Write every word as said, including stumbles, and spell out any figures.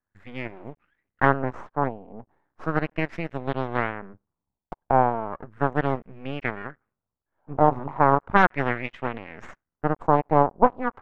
view on the screen so that it gives you the little, um, uh, the little meter of how popular each one is. But it's like, uh, what your